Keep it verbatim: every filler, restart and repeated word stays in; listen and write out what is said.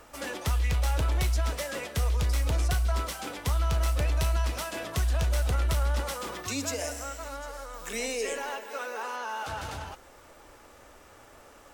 D J Green